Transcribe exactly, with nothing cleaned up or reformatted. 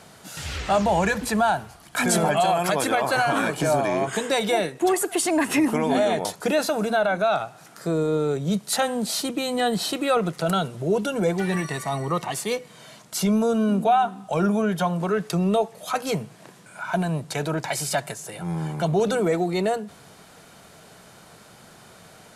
아, 뭐 어렵지만 같이 그, 발전하는 어, 같이 거죠. 발전하는 거죠. 기술이. 근데 이게 보이스피싱 같은 거. 네, 뭐. 그래서 우리나라가 그 이천십이 년 십이월부터는 모든 외국인을 대상으로 다시 지문과 얼굴 정보를 등록 확인하는 제도를 다시 시작했어요. 음. 그러니까 모든 외국인은